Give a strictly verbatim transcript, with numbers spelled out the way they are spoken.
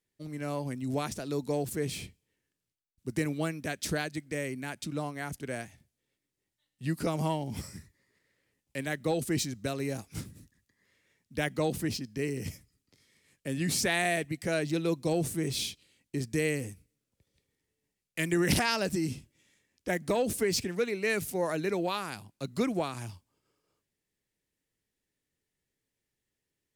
you know, and you watch that little goldfish. But then one, that tragic day, not too long after that, you come home and that goldfish is belly up. That goldfish is dead. And you sad because your little goldfish is dead. And the reality, that goldfish can really live for a little while, a good while.